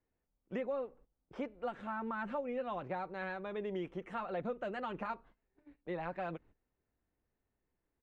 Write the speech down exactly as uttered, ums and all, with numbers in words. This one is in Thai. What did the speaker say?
เรียกว่าคิดราคามาเท่านี้ตลอดครับนะฮะไม่ไม่ได้มีคิดค่าอะไรเพิ่มเติมแน่นอนครับนี่แหละครับการ